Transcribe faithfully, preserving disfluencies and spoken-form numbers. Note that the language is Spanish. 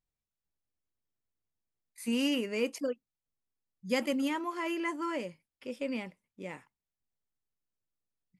Sí, de hecho, ya teníamos ahí las dos E. Qué genial. Ya.